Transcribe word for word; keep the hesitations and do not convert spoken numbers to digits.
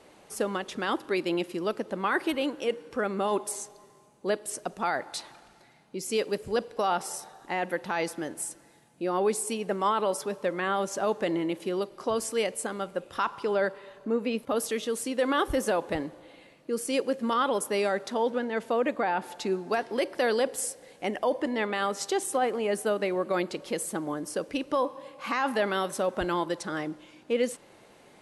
So much mouth breathing. If you look at the marketing, it promotes lips apart. You see it with lip gloss advertisements. You always see the models with their mouths open, and if you look closely at some of the popular movie posters, you'll see their mouth is open. You'll see it with models. They are told when they're photographed to wet lick their lips and open their mouths just slightly as though they were going to kiss someone. So people have their mouths open all the time. It is